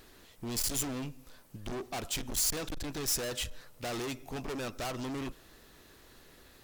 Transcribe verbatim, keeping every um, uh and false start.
e o inciso um do artigo cento e trinta e sete da Lei Complementar número